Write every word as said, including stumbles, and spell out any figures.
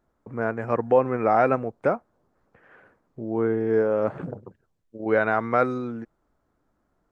يعني هربان من العالم وبتاع، و ويعني عمال